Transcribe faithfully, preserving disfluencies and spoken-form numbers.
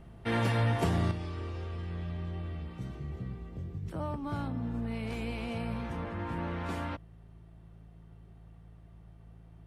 Tómame.